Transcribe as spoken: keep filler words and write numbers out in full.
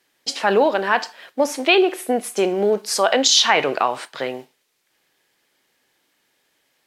nicht verloren hat, muss wenigstens den Mut zur Entscheidung aufbringen.